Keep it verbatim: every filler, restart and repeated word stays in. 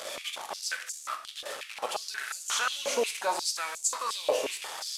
Początek, czemu szóstka została? Co to za oszustwo?